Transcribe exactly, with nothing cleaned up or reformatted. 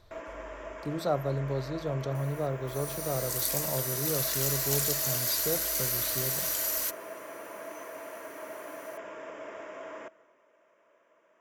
دیروز اولین بازی جام جهانی برگزار شد و عربستان آبروی آسیا رو برد و پنج صفر به روسیه داد.